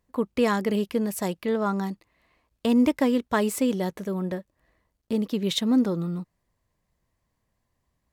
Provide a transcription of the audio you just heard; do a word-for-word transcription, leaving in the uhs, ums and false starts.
കുട്ടി ആഗ്രഹിക്കുന്ന സൈക്കിൾ വാങ്ങാൻ എൻറെ കൈയിൽ പൈസ ഇല്ലാത്തതുകൊണ്ട് എനിക്ക് വിഷമം തോന്നുന്നു.